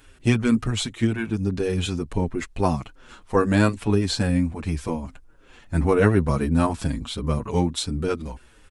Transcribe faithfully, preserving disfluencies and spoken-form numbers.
He had been persecuted in the days of the popish plot, for manfully saying what he thought, and what everybody now thinks about Oates and Bedloe.